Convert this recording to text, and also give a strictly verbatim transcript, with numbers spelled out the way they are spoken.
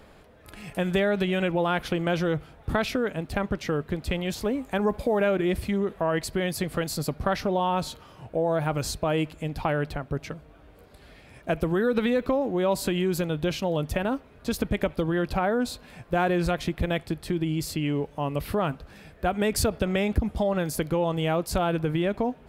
And there the unit will actually measure pressure and temperature continuously and report out if you are experiencing, for instance, a pressure loss or have a spike in tire temperature. At the rear of the vehicle, we also use an additional antenna just to pick up the rear tires. That is actually connected to the E C U on the front. That makes up the main components that go on the outside of the vehicle.